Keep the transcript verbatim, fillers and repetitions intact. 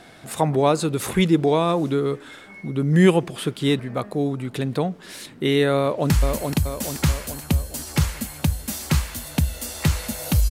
framboises, de fruits des bois ou de, ou de mûres pour ce qui est du Baco ou du Clinton. Et euh, on, on, on, on, on